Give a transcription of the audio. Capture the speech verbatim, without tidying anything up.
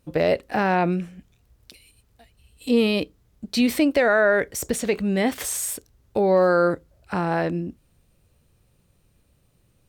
bit. Um, it, do you think there are specific myths or um,